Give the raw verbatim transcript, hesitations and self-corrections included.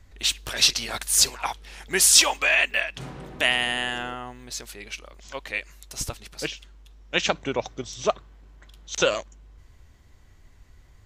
Ich breche die Aktion ab. Mission beendet. Bam. Mission fehlgeschlagen. Okay, das darf nicht passieren. Ich, ich hab dir doch gesagt. So.